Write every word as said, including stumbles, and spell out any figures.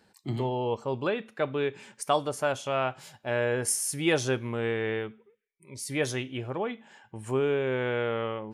mm-hmm. то Hellblade как бы стал достаточно э, свежим, э, свежей игрой в,